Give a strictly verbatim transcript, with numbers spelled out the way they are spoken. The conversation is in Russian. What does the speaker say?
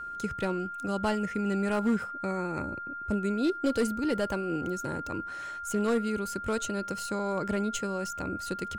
таких прям глобальных именно мировых э, пандемий. Ну, то есть были, да, там, не знаю, там, свиной вирус и прочее, но это все ограничивалось там все-таки